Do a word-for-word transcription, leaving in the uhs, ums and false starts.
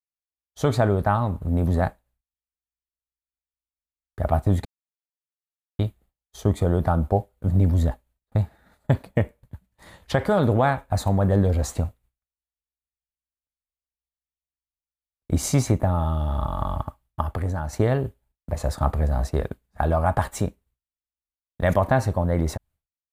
Ceux que ça leur tente, venez-vous-en. Puis à partir du ceux que ça ne leur tente pas, venez-vous-en. Chacun a le droit à son modèle de gestion. Et si c'est en, en présentiel, ben ça sera en présentiel. Ça leur appartient. L'important, c'est qu'on ait les services.